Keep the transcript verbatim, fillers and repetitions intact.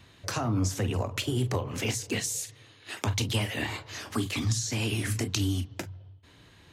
comes for your people, Viscus. But together, we can save the deep.